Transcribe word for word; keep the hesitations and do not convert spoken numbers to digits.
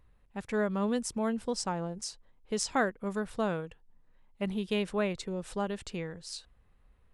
After a moment's mournful silence, his heart overflowed, and he gave way to a flood of tears.